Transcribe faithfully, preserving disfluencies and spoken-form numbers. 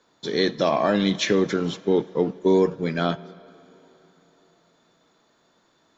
it the only children's book award winner.